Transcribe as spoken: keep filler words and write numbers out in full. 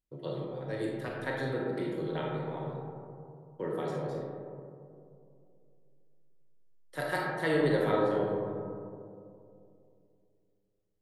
不能吧？那个他他真的能给你投球打个电话吗？或者发消息？他他他有给他发过消息吗？